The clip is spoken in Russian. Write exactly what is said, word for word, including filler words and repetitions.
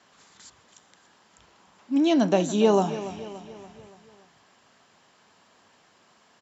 мне надоело